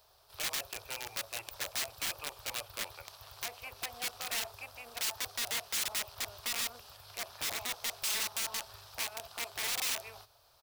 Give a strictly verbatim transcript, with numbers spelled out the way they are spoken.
Tomaste a fer un mateix que fan tots els que m'escolten. Aquí, senyor Turecki, tindrà que poder fer els pantalons, que és que ha de passar la dona quan escolta la ràdio.